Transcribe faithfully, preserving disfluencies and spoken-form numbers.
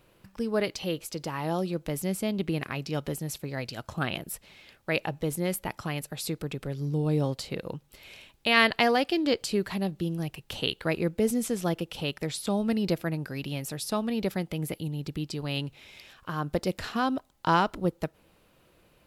exactly what it takes to dial your business in to be an ideal business for your ideal clients, right? A business that clients are super duper loyal to. And I likened it to kind of being like a cake, right? Your business is like a cake. There's so many different ingredients. There's so many different things that you need to be doing. Um, but to come up with the